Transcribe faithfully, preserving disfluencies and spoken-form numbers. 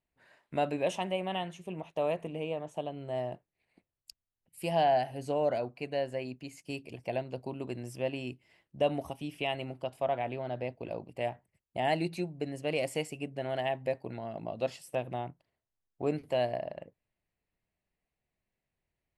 ما بيبقاش عندي اي مانع نشوف المحتويات اللي هي مثلا فيها هزار او كده زي بيس كيك. الكلام ده كله بالنسبه لي دمه خفيف، يعني ممكن اتفرج عليه وانا باكل او بتاع. يعني أنا اليوتيوب بالنسبه لي اساسي جدا وانا قاعد باكل، ما ما اقدرش استغنى عنه. وانت؟